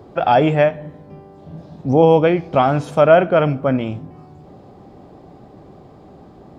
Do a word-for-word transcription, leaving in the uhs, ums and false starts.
आई है वो हो गई ट्रांसफरर कंपनी।